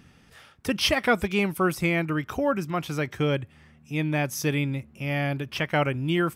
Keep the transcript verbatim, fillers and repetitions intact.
to check out the game firsthand, to record as much as I could in that sitting, and check out a near